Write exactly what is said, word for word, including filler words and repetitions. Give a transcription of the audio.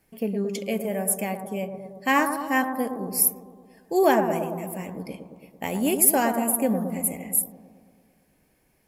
کلوچ اعتراض کرد که حق حق اوست. او اولین نفر بوده و یک ساعت است که منتظر است.